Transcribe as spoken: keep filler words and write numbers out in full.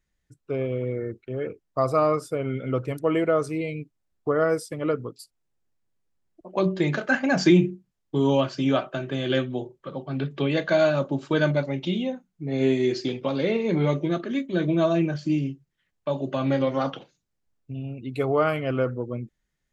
Este, ¿qué pasas el- en los tiempos libres así en juegas en el Xbox? Cuando estoy en Cartagena, sí, juego así bastante en el Xbox, pero cuando estoy acá por fuera en Barranquilla, me siento a leer, me veo alguna película, alguna vaina así, para ocuparme los ratos. Mm, ¿y qué juegas en el Xbox?